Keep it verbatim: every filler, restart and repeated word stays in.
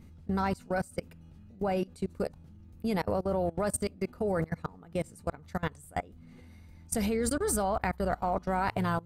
nice rustic way to put, you know, a little rustic decor in your home, I guess is what I'm trying to say. So here's the result after they're all dry, and I